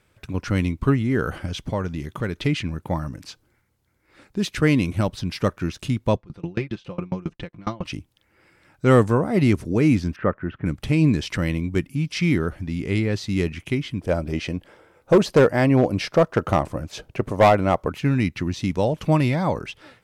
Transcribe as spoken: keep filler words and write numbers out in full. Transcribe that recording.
technical training per year as part of the accreditation requirements. This training helps instructors keep up with the latest automotive technology. There are a variety of ways instructors can obtain this training, but each year the A S E Education Foundation hosts their annual instructor conference to provide an opportunity to receive all twenty hours